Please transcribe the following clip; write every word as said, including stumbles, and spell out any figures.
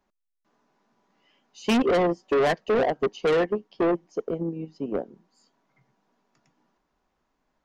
She is director of the charity Kids in Museums.